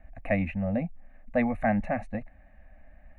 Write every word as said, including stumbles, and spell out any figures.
occasionally. They were fantastic.